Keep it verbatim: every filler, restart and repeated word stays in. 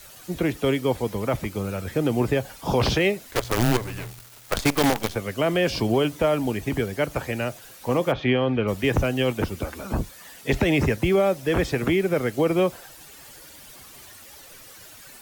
Centro Histórico Fotográfico de la región de Murcia, José Casadú Abellán, así como que se reclame su vuelta al municipio de Cartagena con ocasión de los diez años de su traslado. Esta iniciativa debe servir de recuerdo